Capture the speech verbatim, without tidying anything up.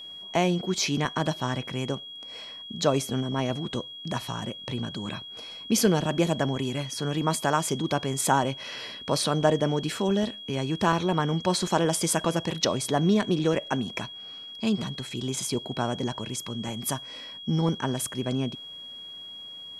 È in cucina a da fare, credo. Joyce non ha mai avuto da fare prima d'ora. Mi sono arrabbiata da morire, sono rimasta là seduta a pensare. Posso andare da Maudie Fowler e aiutarla, ma non posso fare la stessa cosa per Joyce, la mia migliore amica. E intanto Phyllis si occupava della corrispondenza, non alla scrivania di